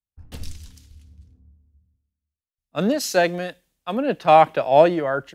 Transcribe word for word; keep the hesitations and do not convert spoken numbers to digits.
On this segment, I'm going to talk to all you archers